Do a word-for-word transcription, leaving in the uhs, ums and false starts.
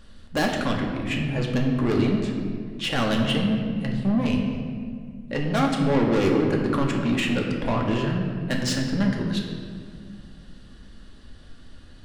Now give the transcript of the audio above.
That contribution has been brilliant, challenging, and humane, and not more wayward than the contribution of the partisan and the sentimentalist.